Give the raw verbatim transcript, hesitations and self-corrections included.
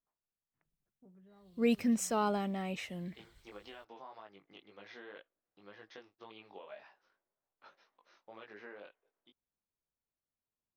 我不知道。Reconcile our nation。你们既然不放吗？你你你们是你们是正宗英国呗？我们只是。